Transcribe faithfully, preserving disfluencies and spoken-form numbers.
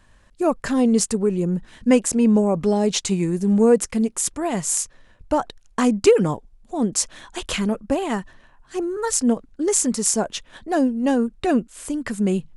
Your kindness to William makes me more obliged to you than words can express. But I do not want, I cannot bear, I must not listen to such. No, no, don't think of me.